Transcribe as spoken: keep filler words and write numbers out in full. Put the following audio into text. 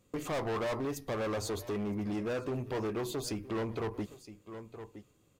muy favorables para la sostenibilidad de un poderoso ciclón tropical.